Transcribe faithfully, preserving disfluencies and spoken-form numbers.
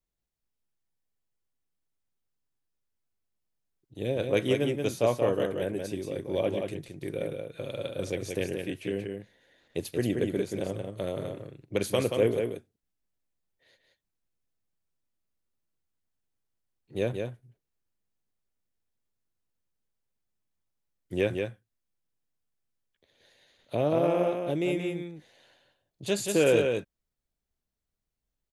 Yeah, like even the software I recommended to you, like Logic can, can do that uh, as like a standard feature. It's pretty ubiquitous now, um, but it's fun to play with. Yeah, yeah, yeah, yeah. Uh, I mean, just to